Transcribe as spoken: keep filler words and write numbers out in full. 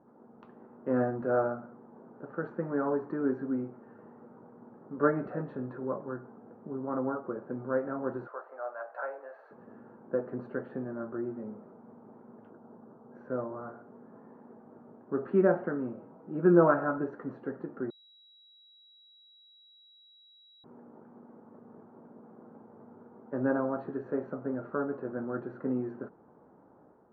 And uh, the first thing we always do is we bring attention to what we're, we want to work with. And right now we're just working on that tightness, that constriction in our breathing. So uh, repeat after me. Even though I have this constricted breathing, and then I want you to say something affirmative, and we're just going to use the